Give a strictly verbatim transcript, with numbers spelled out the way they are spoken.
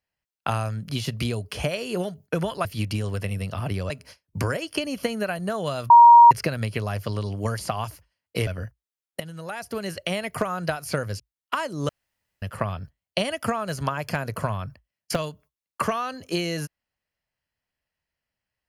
Um, you should be okay. It won't, it won't let you deal with anything audio. Like, break anything that I know of, it's going to make your life a little worse off, if ever. And then the last one is Anacron dot service. I love Anacron. Anacron is my kind of cron. So, cron is